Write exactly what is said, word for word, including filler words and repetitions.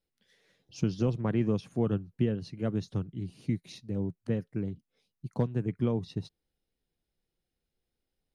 Sus dos maridos fueron Piers Gaveston y Hugh de Audley, y conde de Gloucester.